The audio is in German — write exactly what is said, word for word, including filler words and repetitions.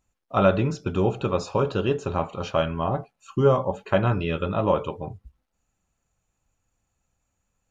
Allerdings bedurfte, was heute rätselhaft erscheinen mag, früher oft keiner näheren Erläuterung.